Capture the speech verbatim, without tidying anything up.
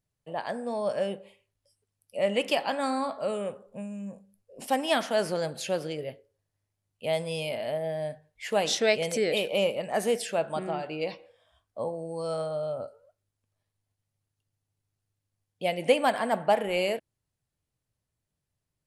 لإنه آآ ليكي أنا آآ إمم فنيًا شوي ظلمت شوي صغيرة، يعني آآ شوي، شوي يعني كتير. إيه، إيه انأذيت شوي بمطارح و يعني دايمًا أنا بابرر